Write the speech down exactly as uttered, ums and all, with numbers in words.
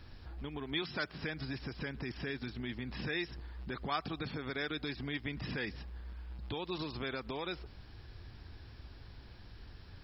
número mil setecentos e sessenta e seis, dois mil e vinte e seis, de quatro de fevereiro de dois mil e vinte e seis. Todos os vereadores